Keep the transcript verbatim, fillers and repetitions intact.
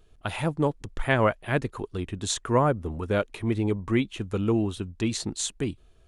I have not the power adequately to describe them without committing a breach of the laws of decent speech.